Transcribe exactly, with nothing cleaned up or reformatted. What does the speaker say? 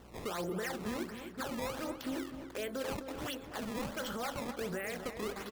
Saulo Brasil, não vou aqui, é durante as nossas rodas de conversa,